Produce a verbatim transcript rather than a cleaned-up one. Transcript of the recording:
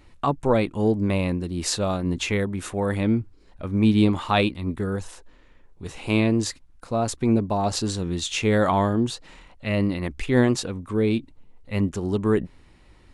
upright old man that he saw in the chair before him, of medium height and girth, with hands clasping the bosses of his chair arms and an appearance of great and deliberate